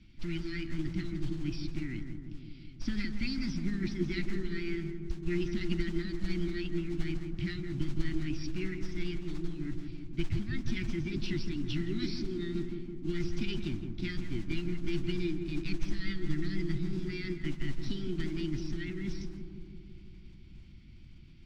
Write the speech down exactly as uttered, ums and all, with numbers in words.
rely on the power of the Holy Spirit. So that famous verse in Zechariah where he's talking about not by might nor by power, but by my Spirit, saith the Lord. The context is interesting. Jerusalem was taken captive. They were, they've been in, in exile. They're not in the homeland. A, a king by the name of Cyrus